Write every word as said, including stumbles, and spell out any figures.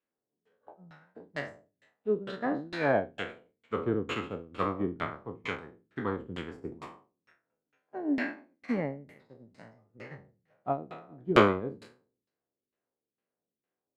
Super. Nie, dopiero przyszedł do wilka od wczoraj. Chyba jeszcze nie wystygł. Nie, jeszcze nie. A gdzie on jest?